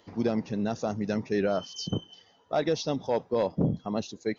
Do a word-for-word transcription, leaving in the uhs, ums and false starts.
بودم که نفهمیدم کی رفت. برگشتم خوابگاه، همش تو فکر